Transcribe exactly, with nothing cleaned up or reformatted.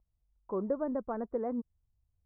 கொண்டு வந்த பணத்துல